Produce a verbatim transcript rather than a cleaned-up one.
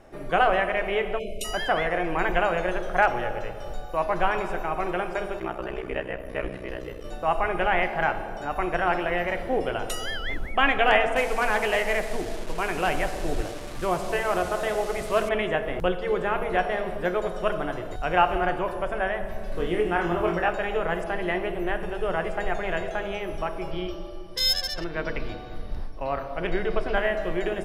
गला होया करे भी एकदम अच्छा होया करे, माना गला होया करे जब खराब होया करे तो अपन गा नहीं सका। अपन गला में सरस्वती माता नहीं बिराजे, जरूर बिराजे तो अपन गला है खराब, अपन गला आगे लगाया करे कू गला, बाने गला है सही तो बाने आगे लगाया करे सू, तो बाने गला यस कू गला। जो हंसते हैं और हंसते हैं वो कभी स्वर्ग में नहीं जाते हैं, बल्कि वो जहाँ भी जाते हैं उस जगह को स्वर्ग बना देते हैं। अगर आपने हमारा जोक्स पसंद आ रहे हैं तो ये भी हमारा मनोबल बढ़ाते रहे। जो राजस्थानी लैंग्वेज मैं तो जो राजस्थानी अपनी राजस्थानी है, बाकी घी समझ गया कटेगी। और अगर वीडियो पसंद आ रहा है तो वीडियो ने